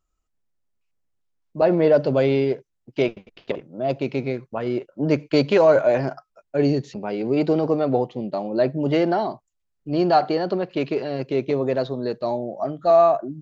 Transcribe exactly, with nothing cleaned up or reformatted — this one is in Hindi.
भाई मेरा तो भाई के के मैं के के के भाई देख के के और अ, अरिजीत सिंह भाई, वही दोनों को मैं बहुत सुनता हूँ। लाइक मुझे ना नींद आती है ना, तो मैं के के के के वगैरह सुन लेता हूँ। उनका